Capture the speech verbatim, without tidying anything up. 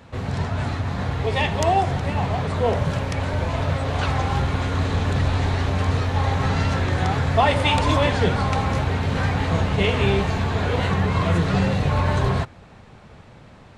Was that cool? Yeah, that was cool. Five feet two inches. Katie.